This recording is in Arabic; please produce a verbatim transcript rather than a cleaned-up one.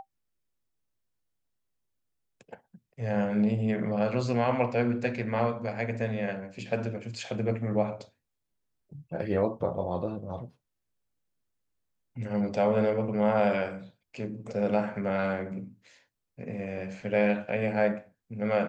يعني مع الرز معمر طيب بيتاكل معاه وجبة حاجة تانية، يعني مفيش حد، ما شفتش حد بياكله لوحده. هي وجبة على بعضها معروف. أنا متعود أنا باكل معاه كبدة، لحمة، آه، فراخ، أي حاجة، إنما